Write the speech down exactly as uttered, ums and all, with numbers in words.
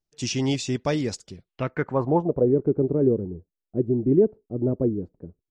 в течение всей поездки, так как возможна проверка контролерами. Один билет – одна поездка.